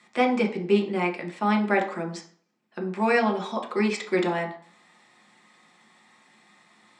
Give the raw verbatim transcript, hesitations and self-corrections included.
Then dip in beaten egg and fine breadcrumbs and broil on a hot greased gridiron.